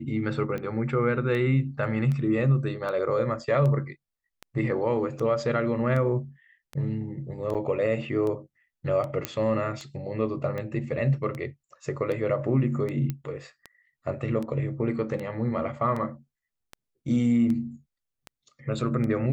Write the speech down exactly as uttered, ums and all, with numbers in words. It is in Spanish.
y me sorprendió mucho verte ahí también escribiéndote y me alegró demasiado porque dije, wow, esto va a ser algo nuevo, un, un nuevo colegio, nuevas personas, un mundo totalmente diferente porque ese colegio era público y pues antes los colegios públicos tenían muy mala fama y me sorprendió